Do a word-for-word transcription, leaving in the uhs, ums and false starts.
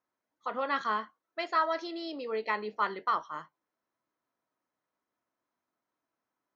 ขอโทษนะคะ ไม่ทราบว่าที่นี่มีบริการรีฟันหรือเปล่าคะ